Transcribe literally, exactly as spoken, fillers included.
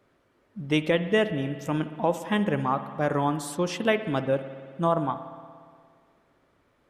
They get their name from an offhand remark by Ron's socialite mother, Norma.